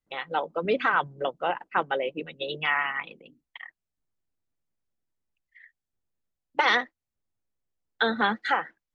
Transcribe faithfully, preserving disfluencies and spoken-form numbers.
เงี้ยเราก็ไม่ทำเราก็ทำอะไรที่มันง่ายๆอะไรอย่างเงี้ยแต่อ่าฮะค่ะ